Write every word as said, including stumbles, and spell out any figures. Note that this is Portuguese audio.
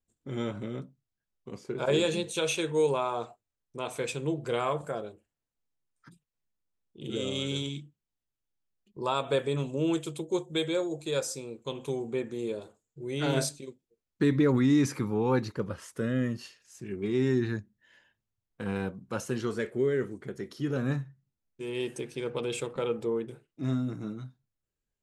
Aham, com Aí a certeza. gente já chegou lá na festa no Grau, cara, Que da hora. e lá bebendo muito. Tu curte beber o que assim, quando tu bebia? Ah, Whisky? beber uísque, vodka, bastante, cerveja, é, bastante José Corvo, que é tequila, né? Eita, tequila pra deixar o cara doido. Uhum.